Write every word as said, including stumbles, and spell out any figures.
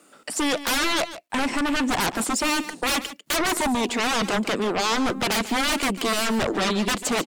See, I I kind of have the opposite take. Like, it was a neat trailer, don't get me wrong, but I feel like a game where you get to